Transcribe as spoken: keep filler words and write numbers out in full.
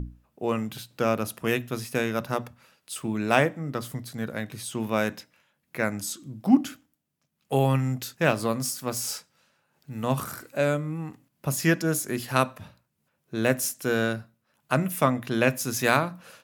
Und da das Projekt, was ich da gerade habe, zu leiten, das funktioniert eigentlich soweit ganz gut. Und ja, sonst, was noch ähm, passiert ist, ich habe letzte, Anfang letztes Jahr